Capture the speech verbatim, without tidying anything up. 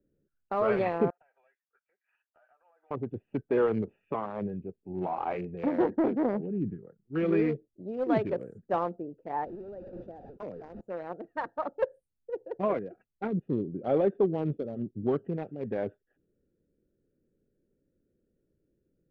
Oh Right? yeah. I don't like to just sit there in the sun and just lie there. It's like, what are you doing? Really? You you What are you like a doing? stompy cat. You like a cat that Oh yeah. stomps around the house. Oh yeah. Absolutely. I like the ones that I'm working at my desk